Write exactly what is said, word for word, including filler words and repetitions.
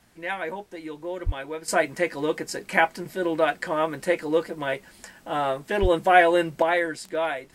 Now I hope that you'll go to my website and take a look. It's at captain fiddle dot com, and take a look at my uh, Fiddle and Violin Buyer's Guide.